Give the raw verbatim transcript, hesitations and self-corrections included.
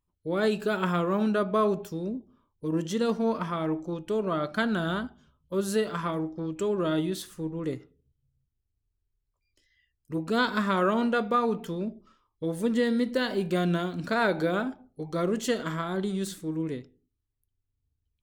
wahika aha roundaboutu orugireho aha ruguuto rwakana oze aha ruguuto rwa Yusufu Rure. Ruga aha roundaboutu ovugye mita igana nkaaga ogarukye ahari Yusufu Rure.